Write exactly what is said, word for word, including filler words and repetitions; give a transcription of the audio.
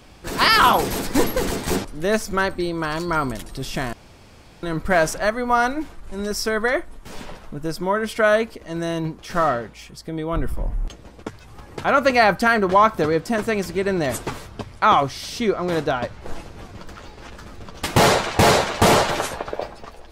Ow! This might be my moment to shine. I'm gonna impress everyone in this server with this mortar strike and then charge. It's gonna be wonderful. I don't think I have time to walk there. We have ten seconds to get in there. Oh shoot, I'm gonna die.